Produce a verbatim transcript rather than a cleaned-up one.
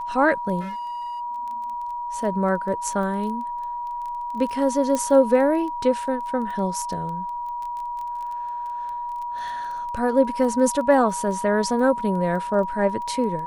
"Partly," said Margaret, sighing, "because it is so very different from Hellstone. Partly because Mister Bell says there is an opening there for a private tutor.